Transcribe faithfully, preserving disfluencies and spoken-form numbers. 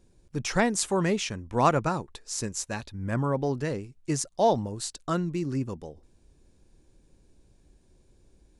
The transformation brought about since that memorable day is almost unbelievable.